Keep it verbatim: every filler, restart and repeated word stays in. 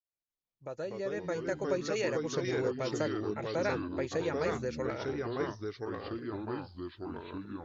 Batailaren baitako paisaia erakusten digu epaltzak, hartara, paisaia maiz desolada.